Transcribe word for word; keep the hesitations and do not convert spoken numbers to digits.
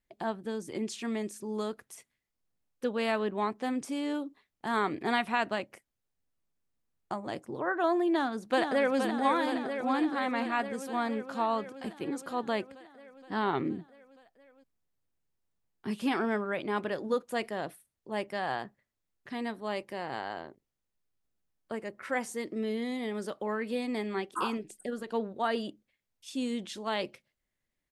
of those instruments looked the way I would want them to. Um, and I've had like, a, like Lord only knows, but no, there was but one, there, there, one time I had this one called, I think it's called like, um, I can't remember right now, but it looked like a, like a, kind of like a, like a crescent moon, and it was an organ, and like in, it was like a white, huge, like,